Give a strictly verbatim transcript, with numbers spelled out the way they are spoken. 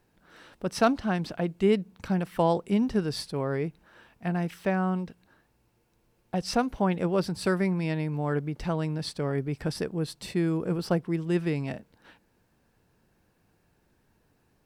But sometimes I did kind of fall into the story, and I found at some point it wasn't serving me anymore to be telling the story because it was too, it was like reliving it.